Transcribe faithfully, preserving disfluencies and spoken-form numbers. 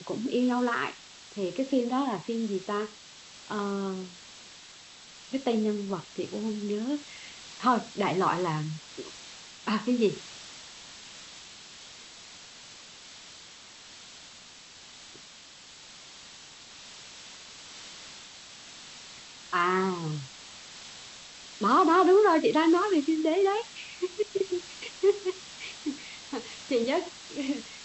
cũng yêu nhau lại. Thì cái phim đó là phim gì ta? Uh, cái tên nhân vật thì cũng không nhớ. Thôi đại loại là à cái gì à đó đó đúng rồi, chị đang nói về phim đấy đấy. Chị nhớ